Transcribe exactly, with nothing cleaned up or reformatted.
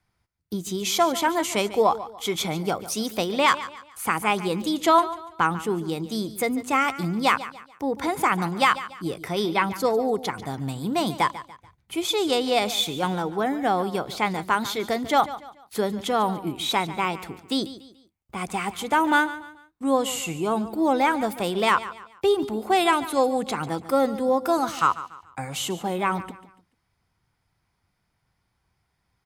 以及受伤的水果制成有机肥料，撒在盐地中，帮助盐地增加营养。不喷洒农药，也可以让作物长得美美的。居士爷爷使用了温柔友善的方式耕种，尊重与善待土地。大家知道吗？若使用过量的肥料，并不会让作物长得更多更好，而是会让